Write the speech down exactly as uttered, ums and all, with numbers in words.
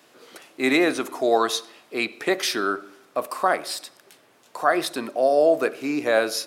It is, of course, a picture of Christ. Christ and all that he has